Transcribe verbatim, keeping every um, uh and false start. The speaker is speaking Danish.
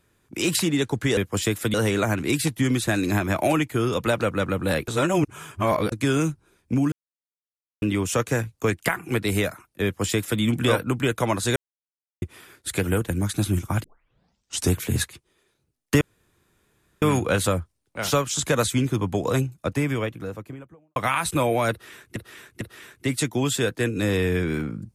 vil ikke se de der kopierede projekt, fordi han heller, han vil ikke se dyrmishandlinger, han vil have ordentligt kød og bla bla bla bla bla. Så er nogen og givet mulighed, at man jo så kan gå i gang med det her øh, projekt, fordi nu, bliver, nu bliver, kommer der sikkert, skal du lave Danmarks nationalret? Stækflæsk. Det er jo altså, ja. så, så skal der svinekød på bordet, ikke? Og det er vi jo rigtig glade for. Camilla Plum og rasende over, at det, det, det ikke tilgodeser den, øh,